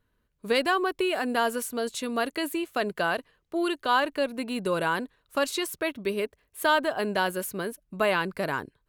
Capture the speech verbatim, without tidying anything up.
ویدامتی اندازس منٛز چھِ مرکزی فنکار پوٗرٕ کارکردٕگی دوران فرشس پٮ۪ٹھ بِہتھ سادٕ اندازس منٛز بیان کران۔